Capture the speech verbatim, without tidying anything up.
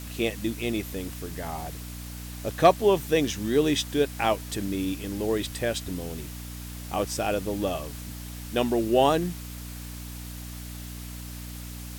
can't do anything for God. A couple of things really stood out to me in Lori's testimony outside of the love. Number one,